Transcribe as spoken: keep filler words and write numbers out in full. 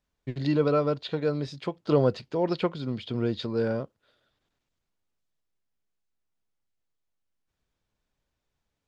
Billy ile beraber çıka gelmesi çok dramatikti. Orada çok üzülmüştüm Rachel'a ya.